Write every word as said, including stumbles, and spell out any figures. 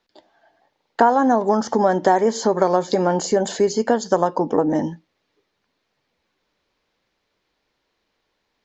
Calen alguns comentaris sobre les dimensions físiques de l'acoblament.